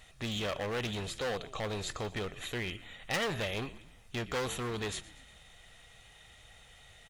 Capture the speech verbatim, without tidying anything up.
the uh, already installed Collins Cobuild three, and then you go through this